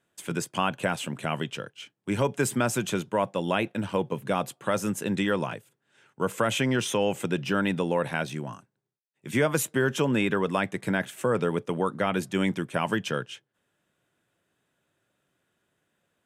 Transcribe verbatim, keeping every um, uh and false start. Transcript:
for this podcast from Calvary Church. We hope this message has brought the light and hope of God's presence into your life, refreshing your soul for the journey the Lord has you on. If you have a spiritual need or would like to connect further with the work God is doing through Calvary Church,